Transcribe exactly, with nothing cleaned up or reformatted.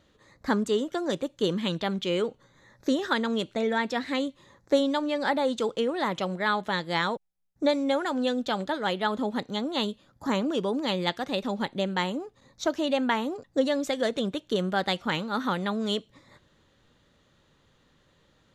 Thậm chí có người tiết kiệm hàng trăm triệu. Phía Hội Nông nghiệp Tây Loa cho hay, vì nông dân ở đây chủ yếu là trồng rau và gạo, nên nếu nông dân trồng các loại rau thu hoạch ngắn ngày, khoảng mười bốn ngày là có thể thu hoạch đem bán. Sau khi đem bán, người dân sẽ gửi tiền tiết kiệm vào tài khoản ở Hội Nông nghiệp.